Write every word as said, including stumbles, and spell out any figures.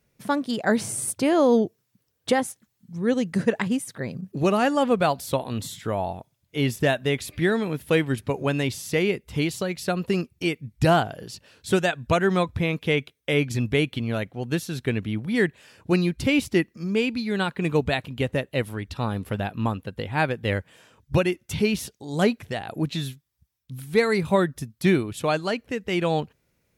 Funky are still just really good ice cream. What I love about Salt and Straw is that they experiment with flavors, but when they say it tastes like something, it does. So that buttermilk pancake, eggs, and bacon, you're like, well, this is going to be weird. When you taste it, maybe you're not going to go back and get that every time for that month that they have it there, but it tastes like that, which is very hard to do. So I like that they don't